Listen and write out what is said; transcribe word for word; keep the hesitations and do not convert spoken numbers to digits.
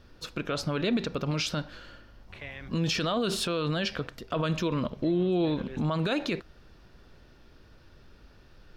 «Прекрасного лебедя», потому что начиналось все, знаешь, как авантюрно. У мангаки